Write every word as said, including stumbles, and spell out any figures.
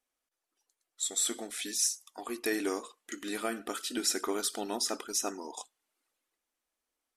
Son second fils, Henry Taylor, publiera une partie de sa correspondance après sa mort.